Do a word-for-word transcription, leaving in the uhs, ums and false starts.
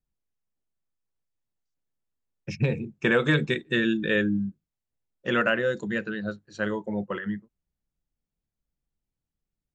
Creo que, que el, el, el horario de comida también es, es algo como polémico.